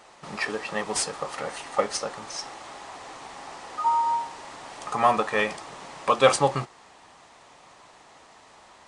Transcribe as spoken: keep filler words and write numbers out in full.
Introduction enabled safe after five seconds. Command OK, but there's nothing